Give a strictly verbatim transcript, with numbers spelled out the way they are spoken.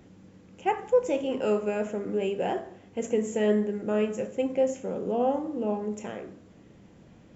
capital taking over from labour has concerned the minds of thinkers for a long long time